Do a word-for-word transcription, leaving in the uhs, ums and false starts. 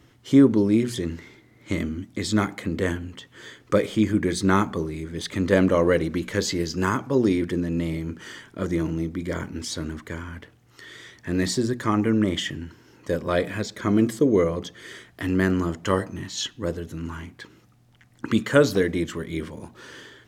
He who believes in him is not condemned, but he who does not believe is condemned already, because he has not believed in the name of the only begotten Son of God. And this is the condemnation, that light has come into the world, and men love darkness rather than light, because their deeds were evil.